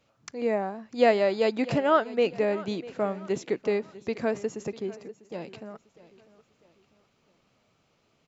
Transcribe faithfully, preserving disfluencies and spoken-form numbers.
ya ya ya ya you cannot make the leap from descriptive because this is the case too ya you cannot